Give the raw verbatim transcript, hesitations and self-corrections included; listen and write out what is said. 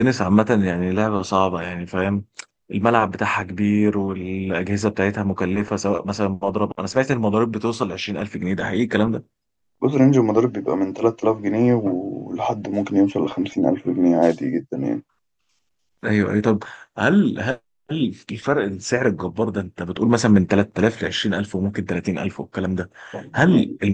التنس عامة يعني لعبة صعبة يعني فاهم. الملعب بتاعها كبير والأجهزة بتاعتها مكلفة، سواء مثلا مضرب، أنا سمعت إن المضارب بتوصل عشرين ألف جنيه، ده حقيقي الكلام ده؟ بص، رينج المضارب بيبقى من تلات آلاف جنيه ولحد ممكن يوصل لخمسين ألف جنيه عادي جدا يعني. أيوه أيوه. طب هل هل هل الفرق السعر الجبار ده، أنت بتقول مثلا من تلات آلاف ل عشرين ألف وممكن تلاتين ألف والكلام ده، هل